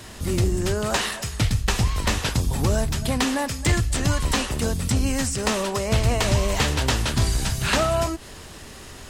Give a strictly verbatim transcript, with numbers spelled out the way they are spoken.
you. What can I do to take your tears away?